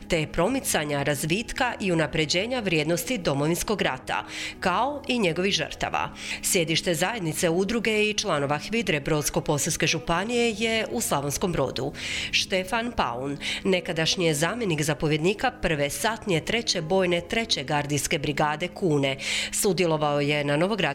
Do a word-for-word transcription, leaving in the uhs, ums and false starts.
te promicanja razvitka i unapređenja vrijednosti Domovinskog rata, kao i njegovih žrtava. Sjedište zajednice udruge i članova HVIDRE Brodsko-posavske županije je u Slavonskom Brodu. Štefan Paun, nekadašnji je zamjenik zapovjednika prve satnije treće bojne treće gardijske brigade Kune, sudjelovao je na Novograd